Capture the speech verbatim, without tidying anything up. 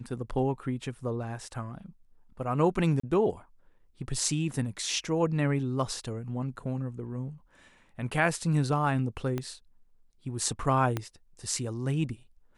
to the poor creature for the last time, but on opening the door, he perceived an extraordinary lustre in one corner of the room, and casting his eye on the place, he was surprised to see a lady